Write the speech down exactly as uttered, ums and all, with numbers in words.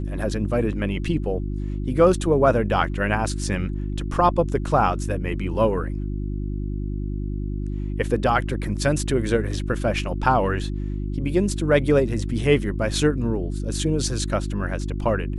and has invited many people, he goes to a weather doctor and asks him to prop up the clouds that may be lowering. If the doctor consents to exert his professional powers, he begins to regulate his behavior by certain rules as soon as his customer has departed.